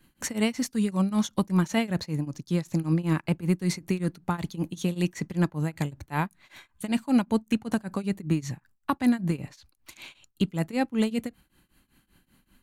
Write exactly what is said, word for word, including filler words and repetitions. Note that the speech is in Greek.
εξαιρέσεις το γεγονός ότι μας έγραψε η Δημοτική Αστυνομία επειδή το εισιτήριο του πάρκινγκ είχε λήξει πριν από δέκα λεπτά, δεν έχω να πω τίποτα κακό για την πίζα. Απέναντίας. Η πλατεία που λέγεται